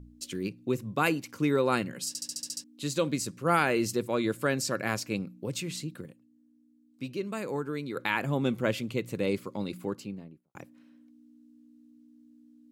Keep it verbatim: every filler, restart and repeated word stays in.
with Byte clear aligners. Just don't be surprised if all your friends start asking, what's your secret? Begin by ordering your at-home impression kit today for only fourteen ninety-five dollars.